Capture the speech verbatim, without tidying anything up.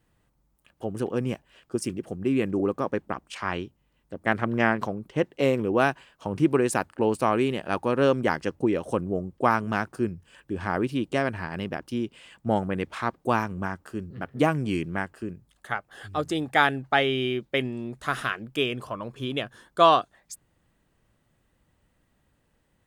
ผมรู้สึกเออเนี่ยคือสิ่งที่ผมได้เรียนรู้แล้วก็ไปปรับใช้กับการทำงานของเท็ดเองหรือว่าของที่บริษัท Grow Story เนี่ยเราก็เริ่มอยากจะคุยกับคนวงกว้างมากขึ้นหรือหาวิธีแก้ปัญหาในแบบที่มองไปในภาพกว้างมากขึ้นแบบยั่งยืนมากขึ้นครับเอาจริงการไปเป็นทหารเกณฑ์ของน้องพีเนี่ยก็